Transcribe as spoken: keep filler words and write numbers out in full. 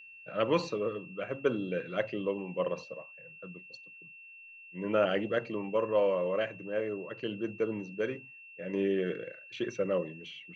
انا بص بحب ال- الاكل اللي هو من بره الصراحه، يعني بحب الفاست فود. ان انا اجيب اكل من بره واريح دماغي، واكل البيت ده بالنسبه لي يعني شيء ثانوي، مش